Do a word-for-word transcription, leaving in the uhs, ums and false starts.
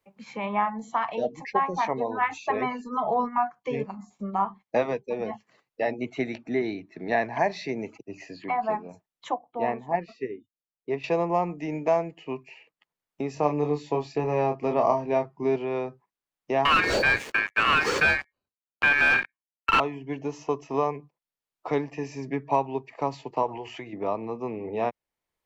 bir şey. Yani sen Ya bu eğitim çok derken aşamalı bir üniversite şey. mezunu olmak değil Hı. aslında. Evet, Hani evet. Yani nitelikli eğitim. Yani her şey niteliksiz evet, ülkede. çok doğru Yani her söylüyorsun. şey. Yaşanılan dinden tut, insanların sosyal hayatları, ahlakları, yani A yüz birde satılan kalitesiz bir Pablo Picasso tablosu gibi, anladın mı? Yani